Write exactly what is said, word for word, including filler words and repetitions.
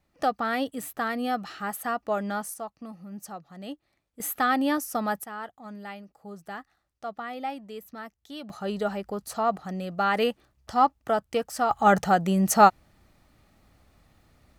तपाईँ स्थानीय भाषा पढ्न सक्नुहुन्छ भने स्थानीय समाचार अनलाइन खोज्दा तपाईँलाई देशमा के भइरहेको छ भन्नेबारे थप प्रत्यक्ष अर्थ दिन्छ।